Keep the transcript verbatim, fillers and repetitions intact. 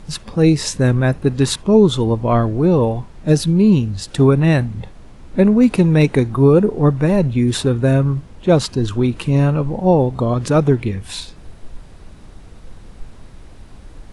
Let's place them at the disposal of our will as means to an end, and we can make a good or bad use of them just as we can of all God's other gifts.